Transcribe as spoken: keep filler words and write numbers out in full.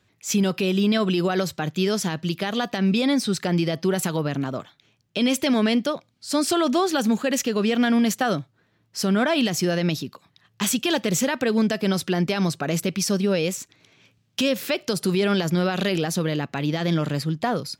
sino que el I N E obligó a los partidos a aplicarla también en sus candidaturas a gobernador. En este momento, son solo dos las mujeres que gobiernan un estado, Sonora y la Ciudad de México. Así que la tercera pregunta que nos planteamos para este episodio es, ¿qué efectos tuvieron las nuevas reglas sobre la paridad en los resultados?